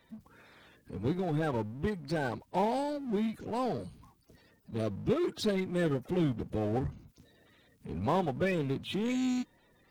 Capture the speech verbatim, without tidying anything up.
And we're going to have a big time all week long. Now, Boots ain't never flew before. And Mama Bandit, she,